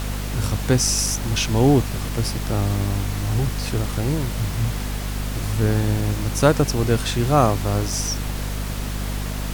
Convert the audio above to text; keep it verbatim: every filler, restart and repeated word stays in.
לחפש משמעות, לחפש את המהות של החיים, ומצא את עצמו דרך שירה, ואז